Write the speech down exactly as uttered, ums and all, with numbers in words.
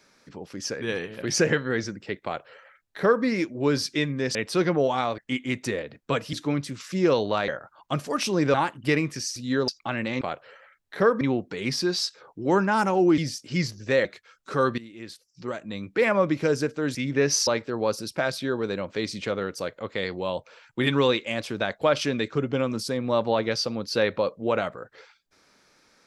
if we say yeah, yeah. if we say everybody's in the cake pot. Kirby was in this. It took him a while. It, it did, but he's going to feel like, unfortunately, they're not getting to see your on an annual Kirby annual basis. We're not always he's there. Kirby is threatening Bama because if there's this like there was this past year where they don't face each other, it's like, okay, well, we didn't really answer that question. They could have been on the same level, I guess some would say, but whatever.